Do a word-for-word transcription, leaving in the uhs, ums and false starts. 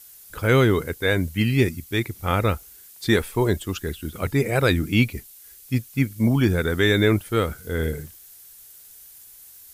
kræver jo, at der er en vilje i begge parter til at få en tostatsløsning, og det er der jo ikke. De, de muligheder, der er ved, jeg nævnte før, øh,